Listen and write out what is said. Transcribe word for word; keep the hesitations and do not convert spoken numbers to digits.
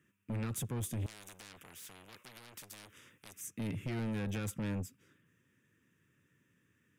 We're not supposed to hear the dampers. So what we're going to do is here in the adjustments,